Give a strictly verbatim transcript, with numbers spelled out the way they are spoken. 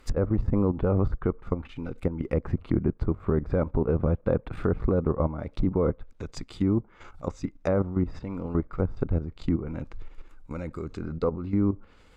It's every single JavaScript function that can be executed. So for example, if I type the first letter on my keyboard, that's a Q, I'll see every single request that has a Q in it. When I go to the W,